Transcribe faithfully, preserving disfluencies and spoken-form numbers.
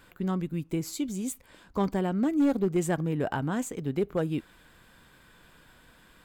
qu'une ambiguïté subsiste quant à la manière de désarmer le Hamas et de déployer